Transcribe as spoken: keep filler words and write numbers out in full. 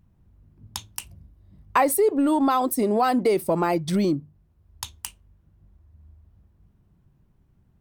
I see blue mountain one day for my dream.